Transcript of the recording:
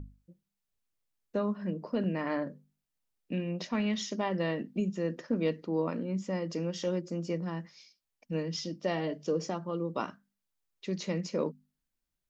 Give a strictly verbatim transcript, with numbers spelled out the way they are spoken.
都很困难。嗯，创业失败的例子特别多，因为现在整个社会经济它可能是在走下坡路吧，就全球。